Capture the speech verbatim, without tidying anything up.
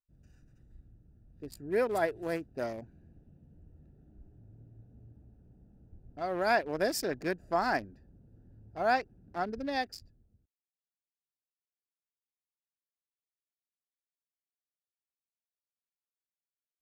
It's real lightweight though. All right, well, that's a good find. All right, on to the next.